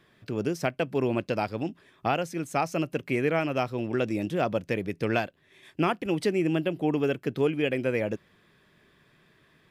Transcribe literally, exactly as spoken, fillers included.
நடத்துவது சட்டப்பூர்வமற்றதாகவும் அரசியல் சாசனத்திற்கு எதிரானதாகவும் உள்ளது என்று அவர் தெரிவித்துள்ளார். நாட்டின் உச்சநீதிமன்றம் கூடுவதற்கு தோல்வியடைந்ததை அடுத்து